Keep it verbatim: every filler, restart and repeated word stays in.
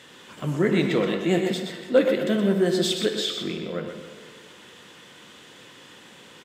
I'm really enjoying it, yeah, because locally, I don't know whether there's a split screen or anything.